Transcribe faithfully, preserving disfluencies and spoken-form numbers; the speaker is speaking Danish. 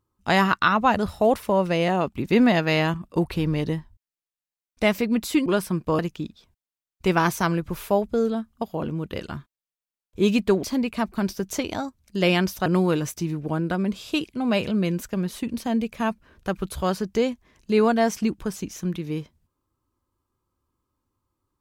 Og jeg har arbejdet hårdt for at være og blive ved med at være okay med det. Da jeg fik mit syn som bodegi, det var at samle på forbilleder og rollemodeller. Ikke doshandicap konstateret, Lance Strano eller Stevie Wonder, men helt normale mennesker med synshandicap, der på trods af det lever deres liv præcis som de vil.